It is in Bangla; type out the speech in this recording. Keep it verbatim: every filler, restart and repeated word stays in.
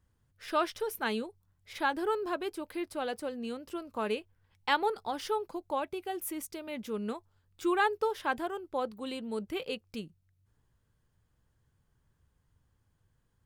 ষষ্ঠ স্নায়ু সাধারণভাবে চোখের চলাচল নিয়ন্ত্রণ করে এমন অসংখ্য কর্টিকাল সিস্টেমের জন্য চূড়ান্ত সাধারণ পথগুলির মধ্যে একটি।